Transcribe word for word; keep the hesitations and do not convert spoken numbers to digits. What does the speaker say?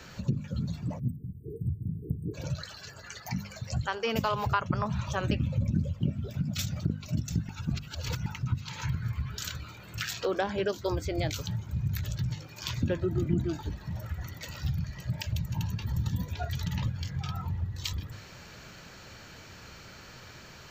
Nanti ini kalau mekar penuh cantik. Tuh udah hidup tuh mesinnya tuh. Udah duduk-duduk.